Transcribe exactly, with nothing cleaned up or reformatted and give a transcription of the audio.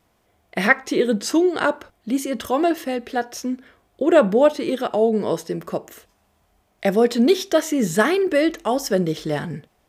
Er hackte ihre Zungen ab, ließ ihr Trommelfell platzen oder bohrte ihre Augen aus dem Kopf. Er wollte nicht, dass sie sein Bild auswendig lernen.